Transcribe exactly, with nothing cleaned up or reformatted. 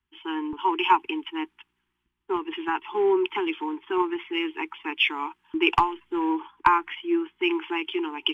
and how they have internet services at home, telephone services, et cetera. They also ask you things like, you know, like